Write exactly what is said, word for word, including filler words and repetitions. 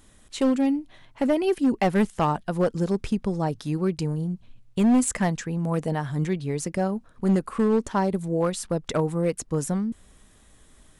Children, have any of you ever thought of what little people like you were doing in this country more than a hundred years ago, when the cruel tide of war swept over its bosom?